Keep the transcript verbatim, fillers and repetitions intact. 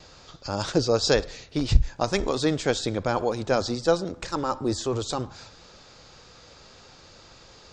Uh, as I said, he. I think what's interesting about what he does, he doesn't come up with sort of some